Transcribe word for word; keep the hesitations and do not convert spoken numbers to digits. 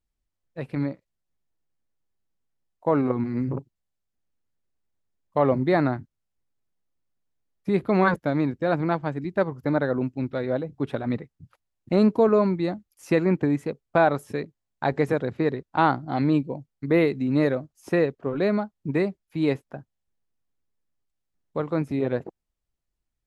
Es que me... Colom- colombiana. Sí, es como esta. Mire, te voy a hacer una facilita porque usted me regaló un punto ahí, ¿vale? Escúchala, mire. En Colombia, si alguien te dice parce, ¿a qué se refiere? A, amigo. B, dinero. C, problema. D, fiesta. ¿Cuál consideras?